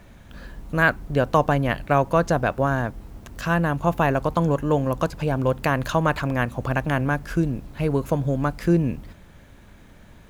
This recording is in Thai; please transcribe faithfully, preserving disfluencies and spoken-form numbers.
นะเดี๋ยวต่อไปเนี่ยเราก็จะแบบว่าค่าน้ำค่าไฟเราก็ต้องลดลงเราก็จะพยายามลดการเข้ามาทำงานของพนักงานมากขึ้นให้ work from home มากขึ้น